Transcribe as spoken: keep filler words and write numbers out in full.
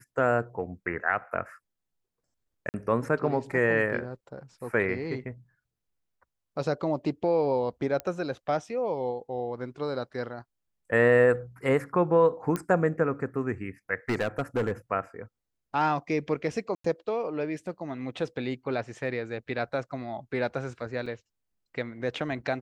está con piratas. Entonces como Turista con que, piratas, ok. sí, O sea, como tipo piratas del espacio o, o dentro de la Tierra. Eh, es como justamente lo que tú dijiste, piratas del espacio. Ah, ok, porque ese concepto lo he visto como en muchas películas y series de piratas como piratas espaciales, que de hecho me encanta.